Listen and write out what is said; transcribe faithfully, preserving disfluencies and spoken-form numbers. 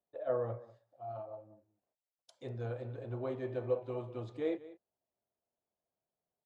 the era um, in the in, in the way they develop those those games.